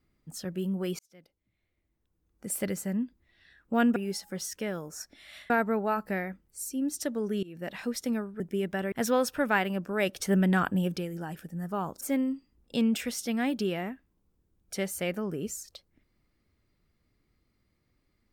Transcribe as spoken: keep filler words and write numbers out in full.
are being wasted. The citizen, won by use of her skills, Barbara Walker seems to believe that hosting a would be a better, as well as providing a break to the monotony of daily life within the vault. It's an interesting idea, to say the least.